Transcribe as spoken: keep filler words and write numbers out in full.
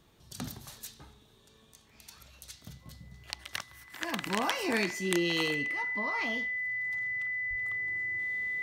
Good boy, Hershey. Good boy.